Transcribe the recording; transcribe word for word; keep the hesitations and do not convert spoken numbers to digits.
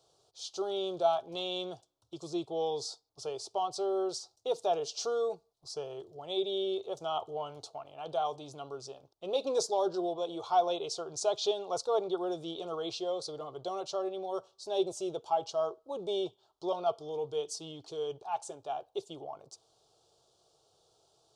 stream.name equals equals, we'll say sponsors. If that is true, we'll say one eighty, if not one twenty, and I dialed these numbers in. And making this larger will let you highlight a certain section. Let's go ahead and get rid of the inner ratio so we don't have a donut chart anymore. So now you can see the pie chart would be blown up a little bit so you could accent that if you wanted to.